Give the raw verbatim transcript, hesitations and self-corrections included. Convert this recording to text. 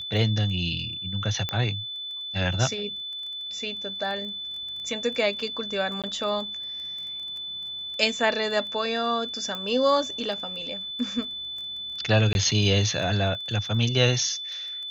prendan y, y nunca se apaguen, la verdad. Sí, sí, total. Siento que hay que cultivar mucho esa red de apoyo, tus amigos y la familia. Claro que sí, es a la, la familia es